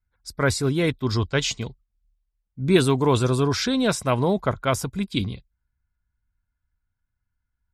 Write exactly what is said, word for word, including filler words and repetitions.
— спросил я и тут же уточнил. Без угрозы разрушения основного каркаса плетения.